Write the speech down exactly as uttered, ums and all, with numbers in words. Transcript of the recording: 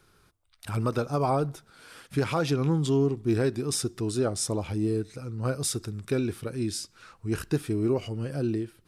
على المدى الأبعد في حاجة لننظر بهيدي قصة توزيع الصلاحيات، لأنه هاي قصة نكلف رئيس ويختفي ويروح وما يألف